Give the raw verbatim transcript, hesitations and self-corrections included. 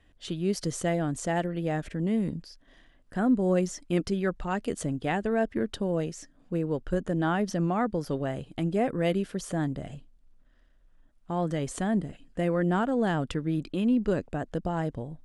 She used to say on Saturday afternoons, "Come, boys, empty your pockets and gather up your toys. We will put the knives and marbles away and get ready for Sunday." All day Sunday, they were not allowed to read any book but the Bible.